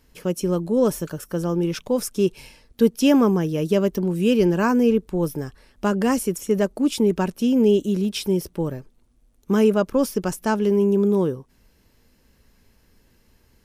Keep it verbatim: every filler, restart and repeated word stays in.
хватило голоса, как сказал Мережковский, то тема моя, я в этом уверен, рано или поздно погасит все докучные партийные и личные споры. Мои вопросы поставлены не мною.